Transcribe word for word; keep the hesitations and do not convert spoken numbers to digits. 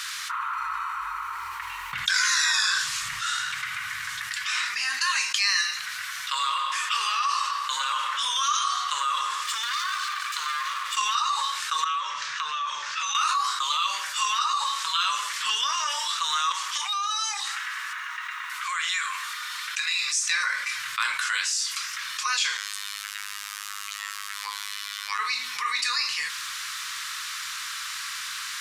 Derek. I'm Chris. Pleasure. What, what are we what are we doing here?